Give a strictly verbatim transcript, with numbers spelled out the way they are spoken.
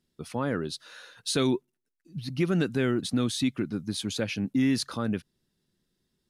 the fire is. So given that there's no secret that this recession is kind of